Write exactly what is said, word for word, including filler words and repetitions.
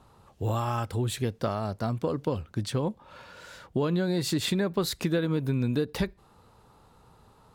와, 더우시겠다. 땀 뻘뻘. 그쵸? 원영애 씨, 시내버스 기다리며 듣는데 택